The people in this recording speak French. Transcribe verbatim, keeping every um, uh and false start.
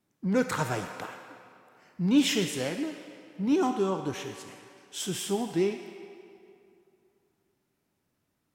ne travaillent pas, ni chez elles, ni en dehors de chez elles. Ce sont des